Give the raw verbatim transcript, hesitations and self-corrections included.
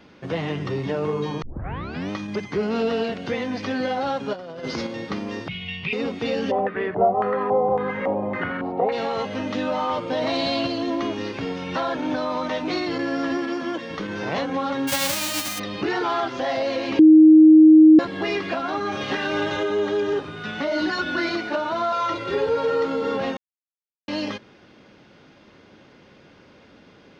Than we know. With good friends to love us, we'll fill every road. Stay open to all things, unknown and new. And one day we'll all say, look, we've come through. Hey, look, we've come through.